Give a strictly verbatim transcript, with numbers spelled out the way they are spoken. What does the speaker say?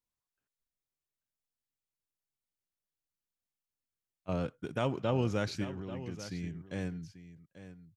Uh, th- that w- that was actually a really good scene, and